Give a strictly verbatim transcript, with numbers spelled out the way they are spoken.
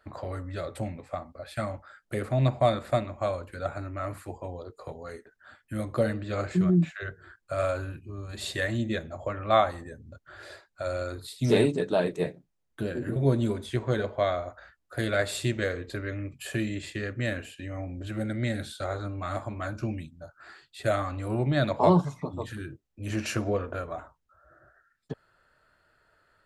口味比较重的饭吧。像北方的话饭的话，我觉得还是蛮符合我的口味的，因为我个人比较喜欢嗯，吃呃呃咸一点的或者辣一点的。呃，因为咸一点，辣一点。对，嗯哼。如果你有机会的话，可以来西北这边吃一些面食，因为我们这边的面食还是蛮蛮著名的。像牛肉面的话，哦，你是你是吃过的，对吧？